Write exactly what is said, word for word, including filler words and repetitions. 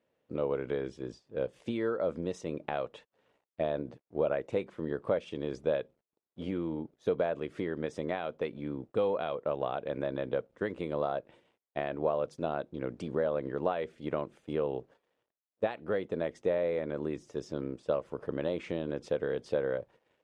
know what it is, is uh, fear of missing out. And what I take from your question is that you so badly fear missing out that you go out a lot and then end up drinking a lot. And while it's not, you know, derailing your life, you don't feel that great the next day, and it leads to some self-recrimination, et cetera, et cetera.